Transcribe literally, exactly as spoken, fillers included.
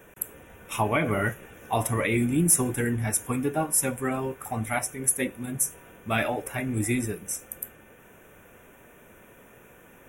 However, Author Eileen Southern has pointed out several contrasting statements by old-time musicians.